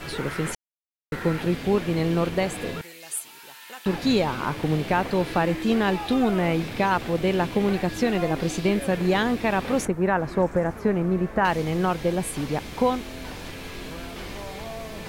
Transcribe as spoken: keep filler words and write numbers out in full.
sull'offensiva contro i curdi nel nord-est della Siria. La Turchia ha comunicato Fahrettin Altun, il capo della comunicazione della presidenza di Ankara, proseguirà la sua operazione militare nel nord della Siria con